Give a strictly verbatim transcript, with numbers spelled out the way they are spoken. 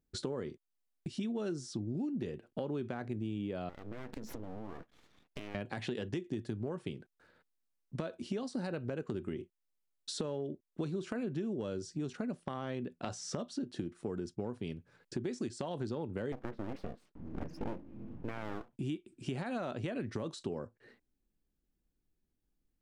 story. He was wounded all the way back in the uh, American Civil War and actually addicted to morphine. But he also had a medical degree. So what he was trying to do was he was trying to find a substitute for this morphine to basically solve his own very personal issues. Now he he had a he had a drugstore